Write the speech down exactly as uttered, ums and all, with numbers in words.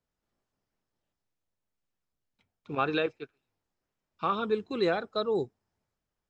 तुम्हारी लाइफ के। हाँ हाँ बिल्कुल यार, करो।